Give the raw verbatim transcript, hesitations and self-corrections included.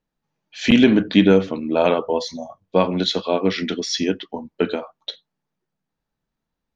Viele Mitglieder von Mlada Bosna waren literarisch interessiert und begabt.